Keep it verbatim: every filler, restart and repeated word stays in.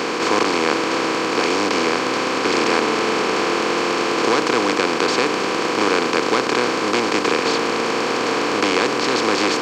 California, la Índia, l'Iran. quatre vuitanta-set noranta-quatre vint-i-tres. Viatges magistrals.